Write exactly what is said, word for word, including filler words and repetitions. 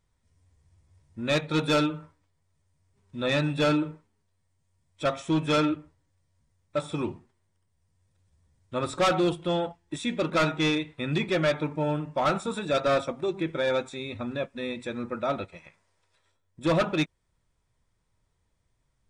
नेत्रजल, नयनजल, चक्षुजल, अश्रु। नमस्कार दोस्तों, इसी प्रकार के हिंदी के महत्वपूर्ण पाँच सौ से ज्यादा शब्दों के पर्यायवाची हमने अपने चैनल पर डाल रखे हैं, जो हर